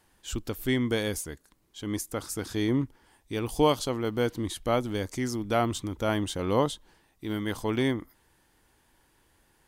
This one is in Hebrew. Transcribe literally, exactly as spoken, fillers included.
שותפים בעסק שמסתכסכים, ילכו עכשיו לבית משפט ויקיזו דם שנתיים שלוש, אם הם יכולים